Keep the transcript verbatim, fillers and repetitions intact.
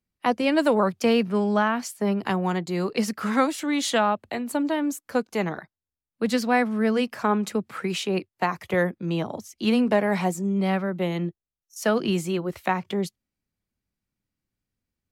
At the end of the workday, the last thing I want to do is grocery shop and sometimes cook dinner, which is why I've really come to appreciate Factor meals. Eating better has never been so easy with Factor's